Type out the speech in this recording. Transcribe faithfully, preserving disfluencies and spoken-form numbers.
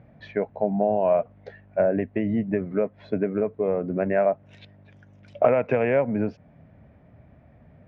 sur comment euh, euh, les pays développent, se développent euh, de manière à l'intérieur, mais aussi